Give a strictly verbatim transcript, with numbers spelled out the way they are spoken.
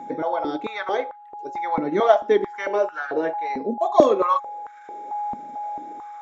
Pero bueno, aquí ya no hay. Así que bueno, yo gasté mis gemas, la verdad que un poco doloroso.